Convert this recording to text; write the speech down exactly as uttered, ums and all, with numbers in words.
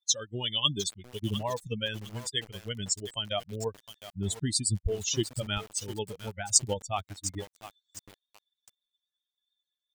are going on this week. They'll be tomorrow for the men's, Wednesday for the women, so we'll find out more. And those preseason polls should come out, so a little bit more basketball talk as we get